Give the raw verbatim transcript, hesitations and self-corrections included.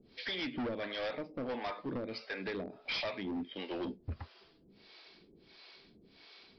Espiritua baino errazago makurrarazten dela sarri entzun dugu.